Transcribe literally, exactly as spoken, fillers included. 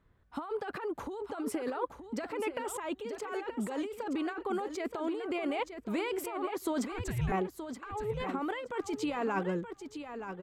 हम तखन खूब तमसेलहुँ जखन एकटा साइकिल चालक गलीसँ बिना कोनो चेतौनी देने वेग से हमर सोझा चलि आयल। हमरे पर चिचिया लागल।